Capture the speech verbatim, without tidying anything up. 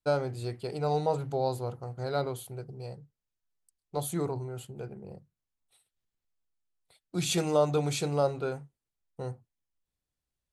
devam edecek ya. İnanılmaz bir boğaz var kanka. Helal olsun dedim yani. Nasıl yorulmuyorsun dedim yani. Işınlandı ışınlandı. Hı.